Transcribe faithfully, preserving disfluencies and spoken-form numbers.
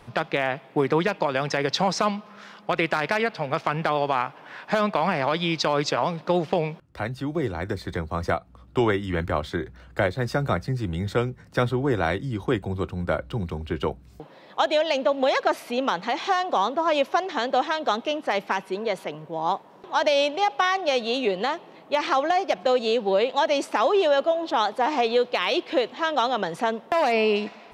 得嘅，回到一國兩制嘅初心，我哋大家一同嘅奮鬥嘅話，香港係可以再上高峰。談及未來的施政方向，多位議員表示，改善香港經濟民生將是未來議會工作中的重中之重。我哋要令到每一個市民喺香港都可以分享到香港經濟發展嘅成果。我哋呢一班嘅議員呢，日後咧入到議會，我哋首要嘅工作就係要解決香港嘅民生。作為